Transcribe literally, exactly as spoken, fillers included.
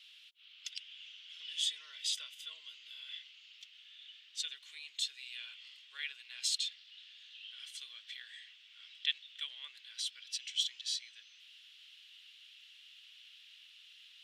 I knew sooner I stopped filming. Uh, this other queen to the uh, right of the nest uh, flew up here. Um, didn't go on the nest, but it's interesting to see that